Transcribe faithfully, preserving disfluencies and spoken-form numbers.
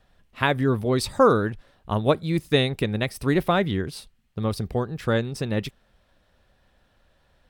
have your voice heard on what you think in the next three to five years, the most important trends in education.